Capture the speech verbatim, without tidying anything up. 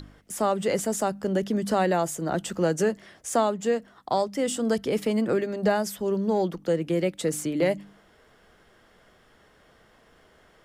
Savcı esas hakkındaki mütalasını açıkladı. Savcı, altı yaşındaki Efe'nin ölümünden sorumlu oldukları gerekçesiyle